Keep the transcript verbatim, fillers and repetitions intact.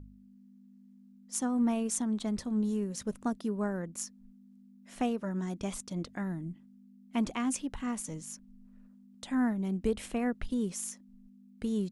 So may some gentle muse with lucky words favor my destined urn, and as he passes, turn and bid fair peace be